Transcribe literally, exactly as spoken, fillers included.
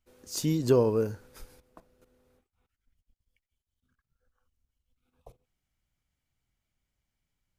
C. Giove.